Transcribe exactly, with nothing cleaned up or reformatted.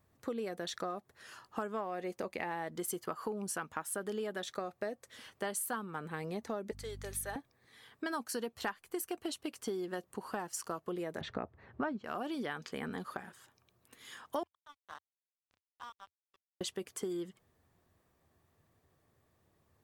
på ledarskap har varit och är det situationsanpassade ledarskapet, där sammanhanget har betydelse. Men också det praktiska perspektivet på chefskap och ledarskap. Vad gör egentligen en chef? Och perspektiv